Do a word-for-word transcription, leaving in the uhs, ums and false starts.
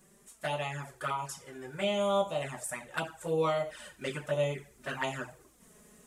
that I have got in the mail, that I have signed up for, makeup that I that I have